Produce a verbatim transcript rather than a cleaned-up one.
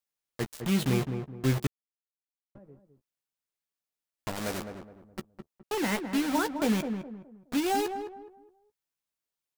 Excuse me, we've Hey Matt, do you want them? Do you?